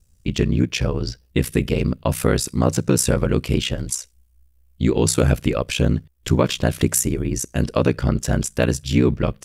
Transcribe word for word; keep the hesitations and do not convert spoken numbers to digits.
region you chose if the game offers multiple server locations. You also have the option to watch Netflix series and other content that is geo-blocked